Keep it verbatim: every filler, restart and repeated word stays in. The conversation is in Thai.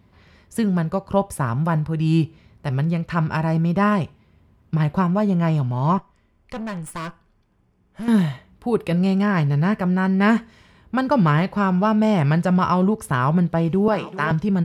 ซึ่งมันก็ครบสามวันพอดีแต่มันยังทำอะไรไม่ได้หมายความว่ายังไงอ่ะหมอกำนันซักพูดกันง่ายๆนะนะกำนันนะมันก็หมายความว่าแม่มันจะมาเอาลูกสาวมันไปด้วยตามที่มัน